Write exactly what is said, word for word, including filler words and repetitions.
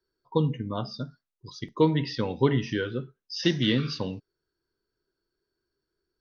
contumace pour ses convictions religieuses, ses biens sont